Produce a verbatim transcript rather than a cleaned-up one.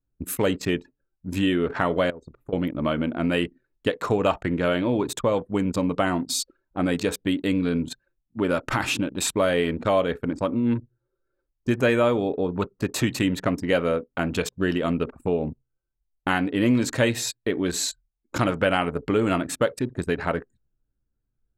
inflated view of how Wales are performing at the moment, and they get caught up in going, oh, it's twelve wins on the bounce, and they just beat England with a passionate display in Cardiff, and it's like, mm, did they though, or, or did two teams come together and just really underperform? And in England's case, it was kind of a bit out of the blue and unexpected because they'd had a